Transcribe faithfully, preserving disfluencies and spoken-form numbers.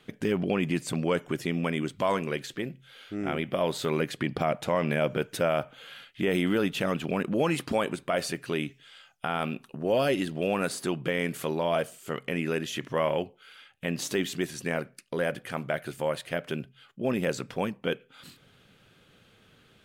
there, Warnie did some work with him when he was bowling leg spin. Mm. Um, he bowls sort of leg spin part-time now. But, uh, yeah, he really challenged Warnie. Warnie's point was basically, um, why is Warner still banned for life from any leadership role and Steve Smith is now allowed to come back as vice-captain? Warnie has a point, but